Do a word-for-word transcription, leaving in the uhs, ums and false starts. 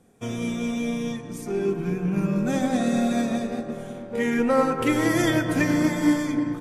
से भी मिलने की ना की थी।